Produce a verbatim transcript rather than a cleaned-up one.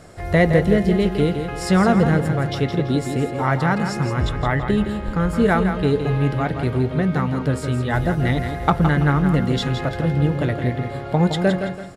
दतिया जिले के सियोड़ा विधानसभा क्षेत्र बीस से आजाद समाज पार्टी कांसीराम के उम्मीदवार के रूप में दामोदर सिंह यादव ने अपना नाम निर्देशन पत्र न्यू कलेक्ट्रेट पहुंचकर